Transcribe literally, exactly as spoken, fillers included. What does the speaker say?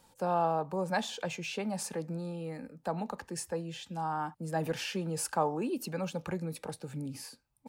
Это было, знаешь, ощущение сродни тому, как ты стоишь на, не знаю, вершине скалы, и тебе нужно прыгнуть просто вниз.